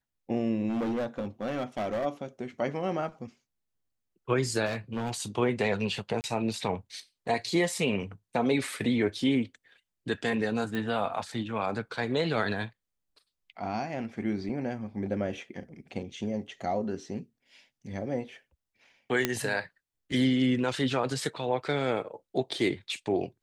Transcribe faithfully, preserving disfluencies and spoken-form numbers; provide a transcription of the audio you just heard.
Um, uma linha campanha, uma farofa, teus pais vão amar, pô. Pois é, nossa, boa ideia, não tinha pensado nisso não. Aqui, assim, tá meio frio aqui, dependendo, às vezes a, a feijoada cai melhor, né? Ah, é, no friozinho, né? Uma comida mais eh, quentinha, de calda, assim. Realmente. Pois é. E na feijoada você coloca o quê? Tipo.